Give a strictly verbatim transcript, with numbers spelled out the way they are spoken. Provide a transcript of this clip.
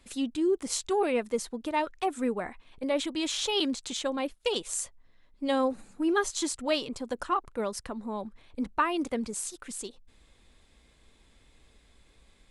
If you do, the story of this will get out everywhere, and I shall be ashamed to show my face. No, we must just wait until the Cop girls come home, and bind them to secrecy.